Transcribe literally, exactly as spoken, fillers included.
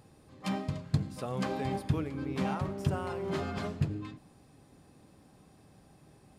Something's pulling me outside.